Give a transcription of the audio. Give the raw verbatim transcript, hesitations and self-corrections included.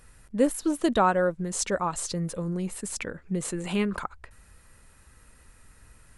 This was the daughter of Mister Austen's only sister, Missus Hancock.